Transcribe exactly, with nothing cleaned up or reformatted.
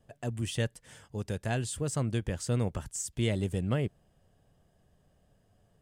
à Bouchette. Au total, soixante-deux personnes ont participé à l'événement.